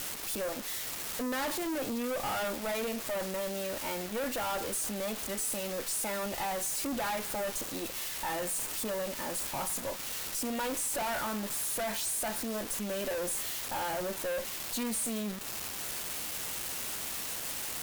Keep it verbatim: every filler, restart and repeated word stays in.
appealing. Imagine that you are writing for a menu and your job is to make this sandwich sound as to die for to eat, as appealing as possible. So you might start on the fresh, succulent tomatoes uh, with the juicy